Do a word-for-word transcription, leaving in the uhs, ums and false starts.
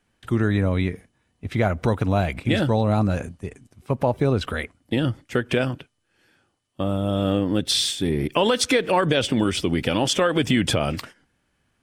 Scooter, you know, you, if you got a broken leg, you yeah. just roll around the, the football field. It's great. Yeah, tricked out. Uh, let's see. Oh, let's get our best and worst of the weekend. I'll start with you, Todd.